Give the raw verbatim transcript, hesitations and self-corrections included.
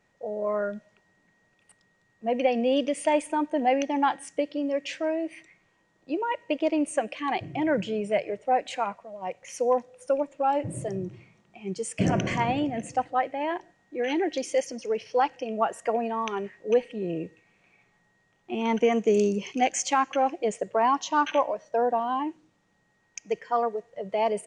or maybe they need to say something, maybe they're not speaking their truth, you might be getting some kind of energies at your throat chakra, like sore, sore throats and, and just kind of pain and stuff like that. Your energy system's reflecting what's going on with you. And then the next chakra is the brow chakra or third eye. The color with, of that is